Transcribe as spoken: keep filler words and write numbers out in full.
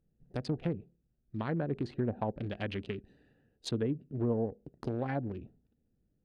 That's okay. MyMedic is here to help and to educate. So they will gladly